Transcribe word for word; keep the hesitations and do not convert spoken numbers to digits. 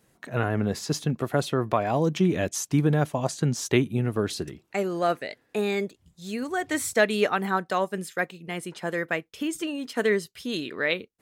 and I'm an assistant professor of biology at Stephen F. Austin State University. I love it. And you led this study on how dolphins recognize each other by tasting each other's pee, right?